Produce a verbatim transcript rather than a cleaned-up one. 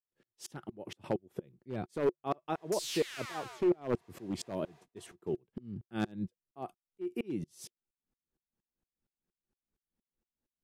sat and watched the whole thing. Yeah. So I, I watched it about two hours before we started this record, mm. and uh, it is